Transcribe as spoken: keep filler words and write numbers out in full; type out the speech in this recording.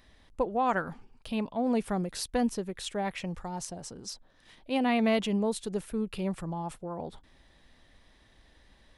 But water came only from expensive extraction processes, and I imagine most of the food came from off-world.